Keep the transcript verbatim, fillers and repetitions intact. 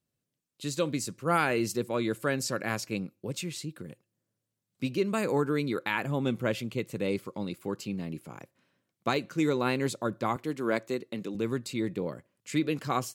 Just don't be surprised if all your friends start asking, what's your secret? Begin by ordering your at-home impression kit today for only fourteen ninety-five dollars. Bite Clear aligners are doctor-directed and delivered to your door. Treatment costs